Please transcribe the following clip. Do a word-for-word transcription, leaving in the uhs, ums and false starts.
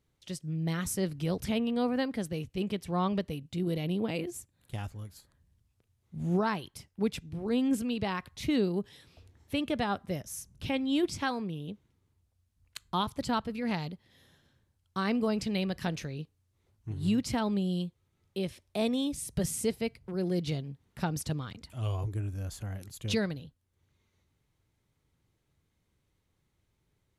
just massive guilt hanging over them because they think it's wrong, but they do it anyways. Catholics. Right. Which brings me back to, think about this. Can you tell me, off the top of your head, I'm going to name a country. Mm-hmm. You tell me if any specific religion comes to mind. Oh, I'm good at this. All right, let's do it. Germany.